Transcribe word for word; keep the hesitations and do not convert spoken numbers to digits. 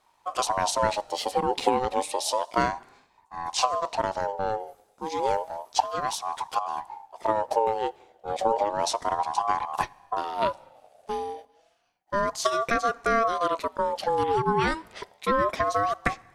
께서 말씀하셨듯이 새로운 기회가 될 수 있으니까 어, 지금부터라도 한번 꾸준히 한번 챙겨봤으면 좋겠네요. 그러면 분명히 어, 좋은 결과 있을 거라고 좀 생각을 합니다. 네. 네. 어, 지금까지 했던 얘기를 조금 정리를 해보면 좀 감소했다.